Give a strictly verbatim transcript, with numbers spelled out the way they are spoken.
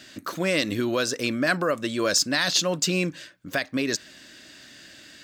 Quinn, who was a member of the U S national team, in fact, made his